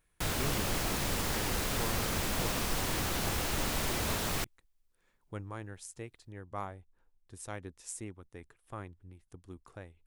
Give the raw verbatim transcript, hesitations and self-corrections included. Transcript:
When miners staked nearby, decided to see what they could find beneath the blue clay.